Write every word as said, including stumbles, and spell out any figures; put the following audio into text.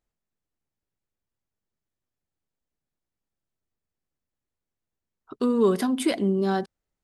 Ừ, ở trong truyện